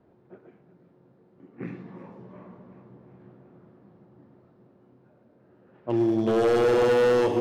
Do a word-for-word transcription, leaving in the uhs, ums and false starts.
الله